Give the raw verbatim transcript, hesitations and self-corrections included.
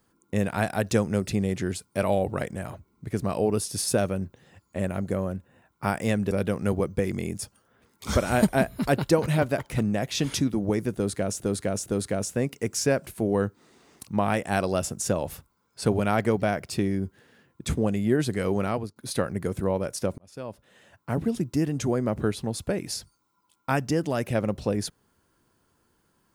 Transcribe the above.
And I, I don't know teenagers at all right now because my oldest is seven, and I'm going, I am, I don't know what bae means. But I, I, I don't have that connection to the way that those guys, those guys, those guys think, except for my adolescent self. So when I go back to twenty years ago, when I was starting to go through all that stuff myself, I really did enjoy my personal space. I did like having a place